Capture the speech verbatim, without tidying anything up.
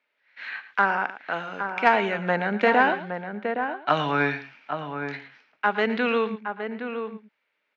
A uh, K je Menantera. Menantera. Ahoj. Ahoj. A Vendulum. A Vendulum.